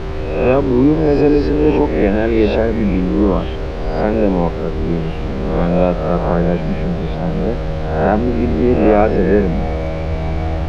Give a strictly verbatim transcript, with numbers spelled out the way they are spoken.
Ya bugün meselesinde çok genel geçer bir bilgi var. Sen de muhakkak biliyorsun. Ben de hatta paylaşmışım ki sen de. Ben bu bilgiye riayet ederim.